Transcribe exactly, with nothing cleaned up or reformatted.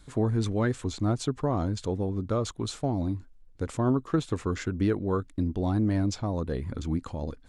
For his wife was not surprised, although the dusk was falling, that Farmer Christopher should be at work in Blind Man's Holiday, as we call it.